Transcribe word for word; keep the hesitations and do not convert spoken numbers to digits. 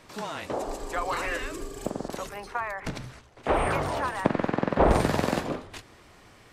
Flying. Got one here. Opening fire. Get shot at.